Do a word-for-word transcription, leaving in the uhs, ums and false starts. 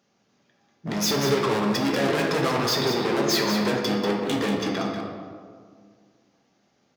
L'insieme dei conti è retto da una serie di relazioni del tipo identità.